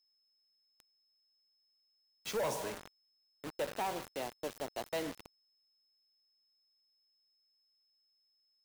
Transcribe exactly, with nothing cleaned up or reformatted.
شو قصدي؟ انت بتعرف يا فرصة افندي